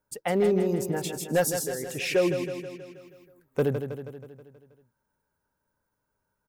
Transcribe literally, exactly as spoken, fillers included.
any means necessary to show you that a